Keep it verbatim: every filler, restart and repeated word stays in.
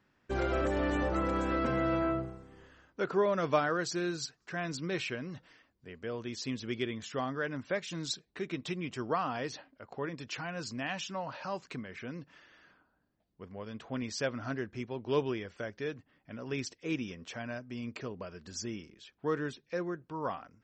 The coronavirus's transmission, the ability seems to be getting stronger, and infections could continue to rise, according to China's National Health Commission, with more than twenty-seven hundred people globally affected and at least eighty in China being killed by the disease. Reuters' Edward Baran